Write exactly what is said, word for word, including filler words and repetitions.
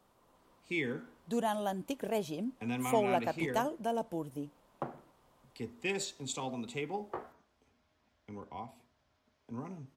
Here, durant l'antic règim, fou la capital here, de Lapurdi. Get this installed on the table, and we're off and running.